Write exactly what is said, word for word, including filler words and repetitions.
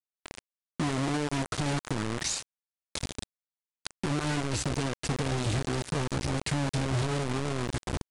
Memorial Conquerors. Remind us of that today, Heavenly Father, as we turn to the Holy Word.